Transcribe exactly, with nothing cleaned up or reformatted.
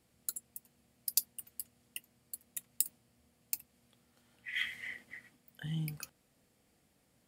Angle.